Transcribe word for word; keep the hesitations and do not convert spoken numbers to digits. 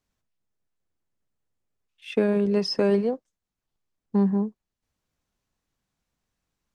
Şöyle söyleyeyim. Hı hı.